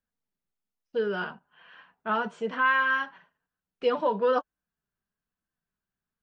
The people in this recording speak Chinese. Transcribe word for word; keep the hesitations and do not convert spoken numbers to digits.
是的，然后其他点火锅的